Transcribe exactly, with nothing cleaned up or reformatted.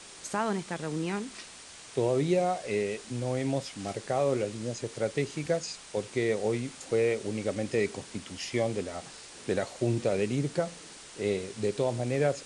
en esta reunión? Todavía eh, no hemos marcado las líneas estratégicas porque hoy fue únicamente de constitución de la, de la Junta del I R C A. Eh, de todas maneras,